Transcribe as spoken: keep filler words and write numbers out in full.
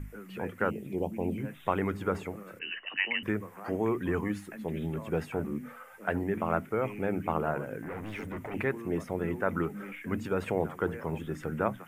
en tout cas de leur point de vue, par les motivations. Pour eux, les Russes sont d'une motivation de, animée par la peur, même par la, la, l'envie de conquête, mais sans véritable motivation, en tout cas du point de vue des soldats.